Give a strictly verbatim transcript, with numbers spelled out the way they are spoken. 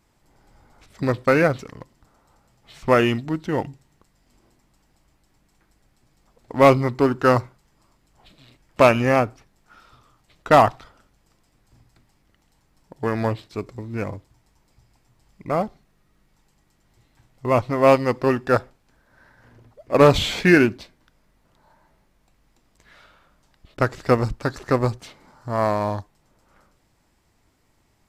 самостоятельно, своим путем. Важно только понять, как вы можете это сделать, да? Важно, важно только расширить, так сказать, так сказать, а,